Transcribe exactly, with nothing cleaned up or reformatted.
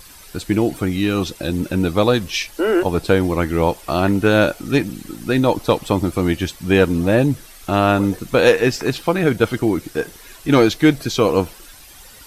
It's been open for years in, in the village mm. of the town where I grew up, and uh, they they knocked up something for me just there and then. And but it's it's funny how difficult, it, you know. It's good to sort of